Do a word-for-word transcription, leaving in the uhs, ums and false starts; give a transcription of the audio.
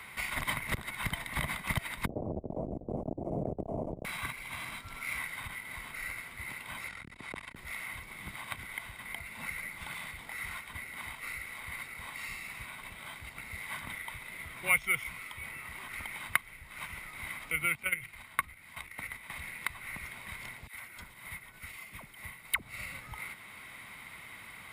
Watch this. There's their thing.